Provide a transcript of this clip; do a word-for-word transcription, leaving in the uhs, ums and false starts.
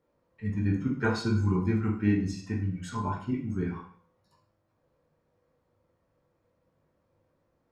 et d'aider toute personne voulant développer des systèmes Linux embarqués ouverts.